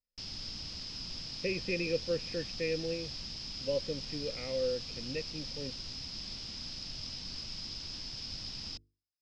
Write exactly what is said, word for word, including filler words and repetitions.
Hey San Diego First Church family, welcome to our Connecting Points